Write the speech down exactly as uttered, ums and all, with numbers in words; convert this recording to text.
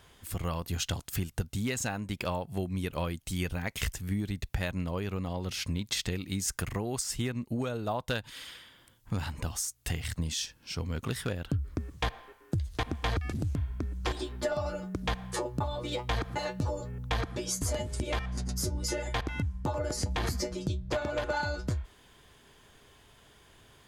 auf Radio Stadtfilter die Sendung an, wo wir euch direkt würden per neuronaler Schnittstelle ins Grosshirn laden, wenn das technisch schon möglich wäre. Von A wie Apple bis Z wie Suse, alles aus der digitalen Welt.